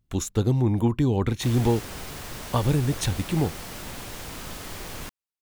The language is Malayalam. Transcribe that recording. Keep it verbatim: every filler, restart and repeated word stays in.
പുസ്തകം മുൻകൂട്ടി ഓഡർ ചെയ്യുമ്പോ അവർ എന്നെ ചതിക്കുമോ?